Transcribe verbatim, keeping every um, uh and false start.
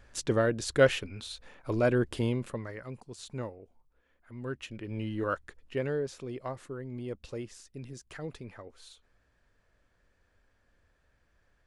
midst of our discussions, a letter came from my Uncle Snow, a merchant in New York, generously offering me a place in his counting house.